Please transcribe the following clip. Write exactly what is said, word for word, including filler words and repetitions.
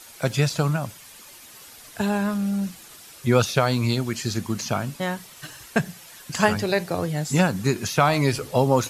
I just don't know. Um, you are sighing here, which is a good sign. Yeah. Time sighing. To let go, yes. Yeah, the sighing is almost